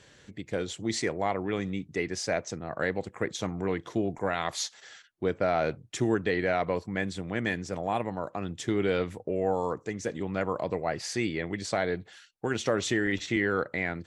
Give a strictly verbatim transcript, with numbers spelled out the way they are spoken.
because we see a lot of really neat data sets and are able to create some really cool graphs with uh, tour data, both men's and women's, and a lot of them are unintuitive or things that you'll never otherwise see. And we decided we're going to start a series here and